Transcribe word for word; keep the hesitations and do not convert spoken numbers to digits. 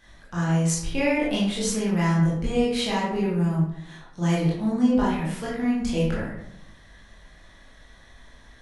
Eyes peered anxiously around the big, shadowy room, lighted only by her flickering taper.